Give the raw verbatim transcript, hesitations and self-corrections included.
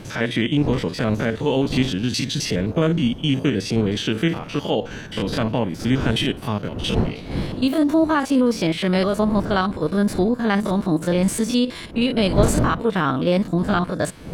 采取英国首相在脱欧截止日期之前关闭议会的行为是非法之后，首相鲍里斯·约翰逊发表了声明。一份通话记录显示，美国总统特朗普敦促乌克兰总统泽连斯基与美国司法部长连同特朗普的